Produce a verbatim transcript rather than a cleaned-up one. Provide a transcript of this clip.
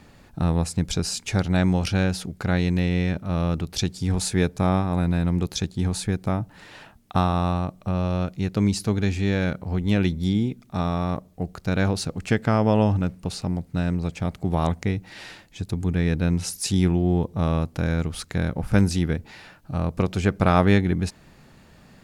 vlastně přes Černé moře z Ukrajiny do třetího světa, ale nejenom do třetího světa. A je to místo, kde žije hodně lidí a o kterého se očekávalo hned po samotném začátku války, že to bude jeden z cílů té ruské ofenzívy. Protože právě kdyby